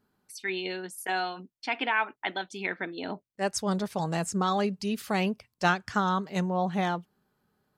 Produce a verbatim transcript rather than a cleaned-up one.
for you. So check it out. I'd love to hear from you. That's wonderful. And that's molly d frank dot com. And we'll have